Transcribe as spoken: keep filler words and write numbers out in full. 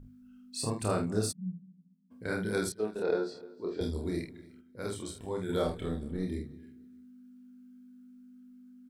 sometime this, and as soon as within the week, as was pointed out during the meeting,